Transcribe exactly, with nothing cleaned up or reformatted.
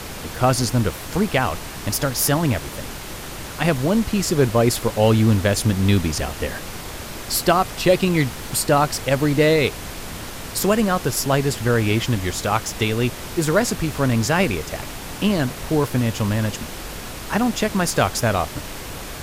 It causes them to freak out and start selling everything. I have one piece of advice for all you investment newbies out there. Stop checking your stocks every day. Sweating out the slightest variation of your stocks daily is a recipe for an anxiety attack and poor financial management. I don't check my stocks that often.